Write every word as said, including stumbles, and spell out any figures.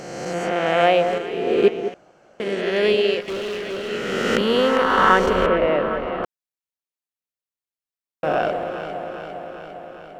really being onto